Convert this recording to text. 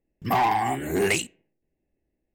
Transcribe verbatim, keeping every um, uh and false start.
Marley.